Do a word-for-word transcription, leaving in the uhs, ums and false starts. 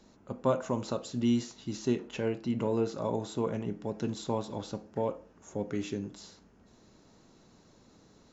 Apart from subsidies, he said charity dollars are also an important source of support for patients